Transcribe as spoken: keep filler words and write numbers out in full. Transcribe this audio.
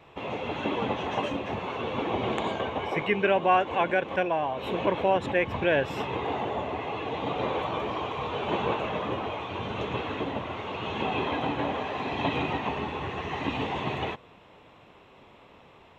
Secunderabad Agartala superfast express.